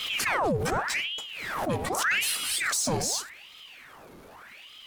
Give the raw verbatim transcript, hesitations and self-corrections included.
Success.